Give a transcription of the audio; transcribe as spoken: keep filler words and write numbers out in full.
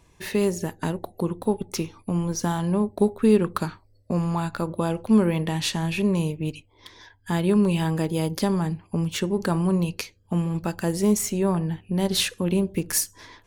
Feza arikuguruka obuti omu muzaano gw'okwiruka omu mwaka gwa rukumi rwenda nshanju n'ebiri ari omu ihanga rya Germany omu kibuga Munich omu mpaka z'ensi yoona narishi Olympics